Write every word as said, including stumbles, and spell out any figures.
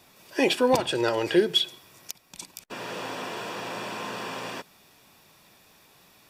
Thanks for watching that one, Tubes.